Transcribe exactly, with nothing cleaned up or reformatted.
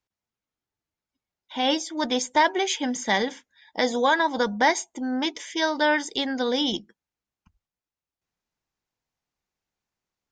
Hayes would establish himself as one of the best midfielders in the league.